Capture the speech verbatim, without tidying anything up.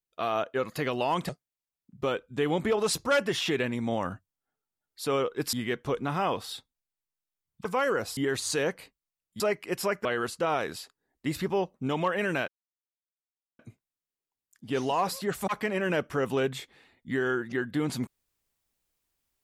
Uh, it'll take a long time, but they won't be able to spread the shit anymore. So it's you get put in the house. The virus, you're sick. It's like it's like the virus dies. These people, no more internet. You lost your fucking internet privilege. You're you're doing some